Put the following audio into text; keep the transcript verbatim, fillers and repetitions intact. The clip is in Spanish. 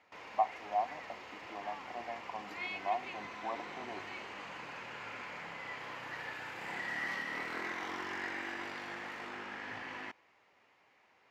Bacheado exigió la entrega incondicional del fuerte de